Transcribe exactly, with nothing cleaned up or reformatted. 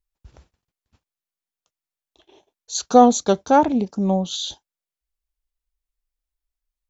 сказка карлик нос